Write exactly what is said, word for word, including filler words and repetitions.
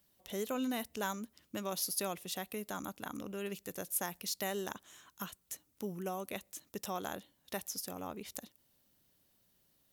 payrollen är ett land men var socialförsäkrad i ett annat land. Och då är det viktigt att säkerställa att bolaget betalar rätt sociala avgifter.